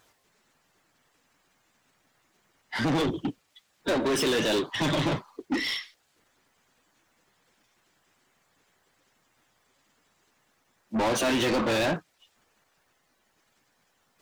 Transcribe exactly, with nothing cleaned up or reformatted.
पूछ लो चल। बहुत सारी जगह पे है।